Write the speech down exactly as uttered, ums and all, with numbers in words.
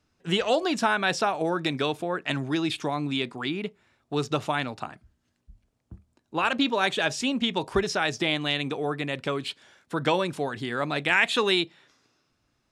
The only time I saw Oregon go for it and really strongly agreed was the final time. A lot of people actually, I've seen people criticize Dan Lanning, the Oregon head coach, for going for it here. I'm like, actually,